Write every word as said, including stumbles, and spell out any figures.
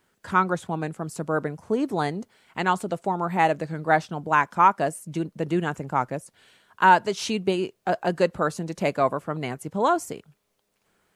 congresswoman from suburban Cleveland, and also the former head of the Congressional Black Caucus, do, the Do Nothing Caucus, uh, that she'd be a, a good person to take over from Nancy Pelosi.